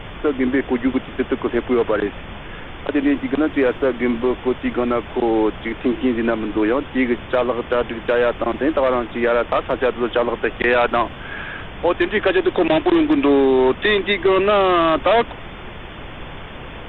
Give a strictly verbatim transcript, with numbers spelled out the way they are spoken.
sa gimbe ko yugo ti te ko hepu yo pare ade ni jigna ti asa gimbo ko ti gana ko ti thinking dina mando yo ti chala ta ti jaya ta te tawaran ti yara ta sa ja do chala ta ke ya na o tinti ka je ko mampu ngundo tinti gana ta